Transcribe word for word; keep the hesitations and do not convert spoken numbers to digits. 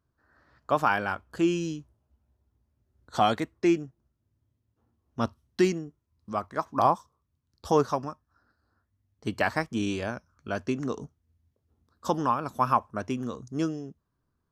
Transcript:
Có phải là khi khởi cái tin mà tin vào cái góc đó thôi không á, thì chả khác gì á là tín ngưỡng. Không nói là khoa học là tín ngưỡng, nhưng